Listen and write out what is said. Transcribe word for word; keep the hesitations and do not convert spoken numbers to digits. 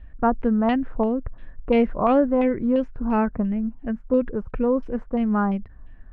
But the menfolk gave all their ears to hearkening, and stood as close as they might.